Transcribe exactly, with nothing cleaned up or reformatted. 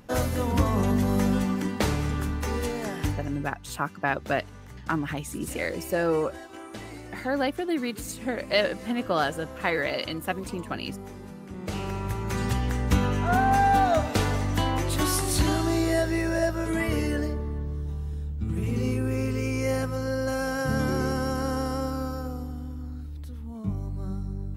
that I'm about to talk about, but on the high seas here. So her life really reached her uh, pinnacle as a pirate in seventeen twenty. Oh, just tell me, have you ever really, really, really ever loved a woman?